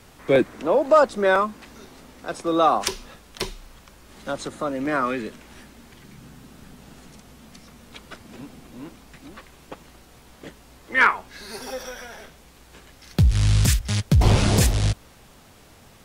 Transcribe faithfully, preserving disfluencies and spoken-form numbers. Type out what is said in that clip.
But... No buts, Meow. That's the law. Not so funny, Meow, is it? Meow!